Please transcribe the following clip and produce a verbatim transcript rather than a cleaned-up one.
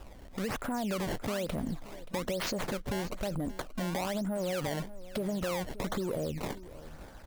This crime would have destroyed him, but their sister proved pregnant, and while in her labor, giving birth to two eggs.